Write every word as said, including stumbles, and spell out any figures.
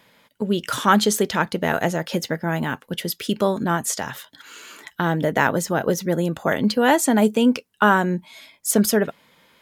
we consciously talked about as our kids were growing up, which was people, not stuff. Um, that that was what was really important to us. And I think um, some sort of